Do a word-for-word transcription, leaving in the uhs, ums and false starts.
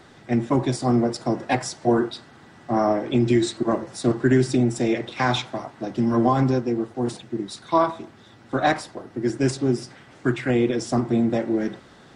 and focus on what's called export uh, induced growth. So producing, say, a cash crop. Like in Rwanda, they were forced to produce coffee for export because this was portrayed as something that would